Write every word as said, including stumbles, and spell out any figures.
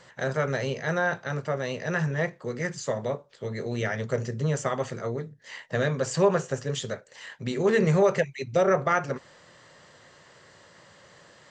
انا طبعا ايه انا انا طبعا ايه انا هناك واجهت صعوبات، واجه- ويعني وكانت الدنيا صعبه في الاول. تمام، بس هو ما استسلمش ده. بيقول ان هو كان بيتدرب بعد